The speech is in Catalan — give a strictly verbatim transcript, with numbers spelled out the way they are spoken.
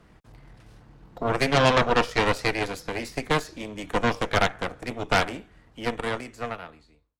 Coordina l'elaboració de sèries estadístiques i indicadors de caràcter tributari i en realitza l'anàlisi.